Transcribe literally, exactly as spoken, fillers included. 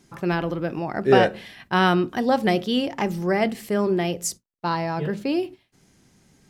them out a little bit more. But yeah. um, I love Nike. I've read Phil Knight's biography. Yeah.